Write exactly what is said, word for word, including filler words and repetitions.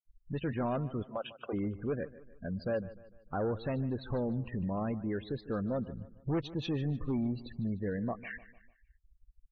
Mister Johns was much pleased with it, and said, "I will send this home to my dear sister in London," which decision pleased me very much.